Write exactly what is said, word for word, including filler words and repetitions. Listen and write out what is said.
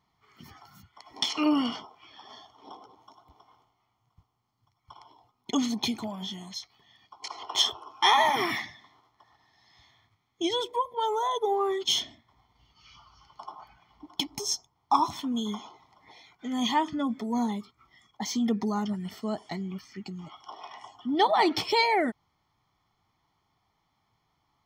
It was the kick on his ass. Ah! You just broke my leg, Orange. Get this off me. And I have no blood. I see the blood on your foot and your freaking... No, I care!